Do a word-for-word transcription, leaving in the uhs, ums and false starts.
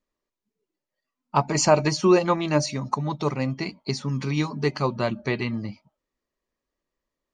A pesar de su denominación como torrente, es un río de caudal perenne.